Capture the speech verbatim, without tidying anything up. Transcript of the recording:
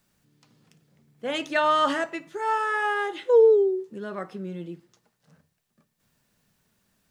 Thank y'all. Happy Pride. Woo. We love our community.